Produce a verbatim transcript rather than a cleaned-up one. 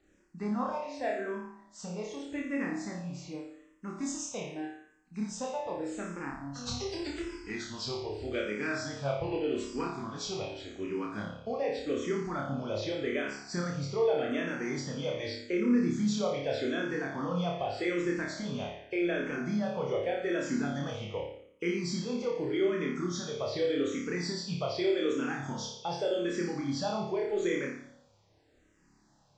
De no realizarlo, se le suspenderá el servicio. Noticia sistema. Griselda Torres Zambrano. Explosión por fuga de gas deja por lo menos cuatro lesionados en Coyoacán. Una explosión por acumulación de gas se registró la mañana de este viernes en un edificio habitacional de la colonia Paseos de Taxquilla, en la alcaldía Coyoacán de la Ciudad de México. El incidente ocurrió en el cruce de Paseo de los Cipreses y Paseo de los Naranjos, hasta donde se movilizaron cuerpos de emergencia.